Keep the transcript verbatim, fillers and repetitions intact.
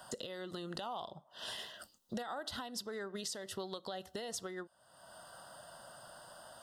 heirloom doll. There are times where your research will look like this, where you're